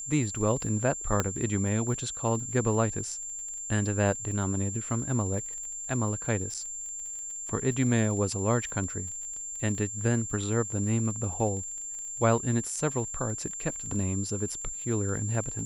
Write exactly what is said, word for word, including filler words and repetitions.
These dwelt in that part of Idumea which is called Gebalitis, and that denominated from Amalek, Amalekitis. For Idumea was a large country, and did then preserve the name of the whole, while in its several parts it kept the names of its peculiar inhabitants.